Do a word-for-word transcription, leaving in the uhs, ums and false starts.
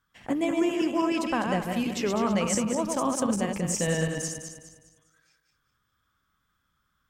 And they're really worried about their future, aren't they? So what are some of their concerns?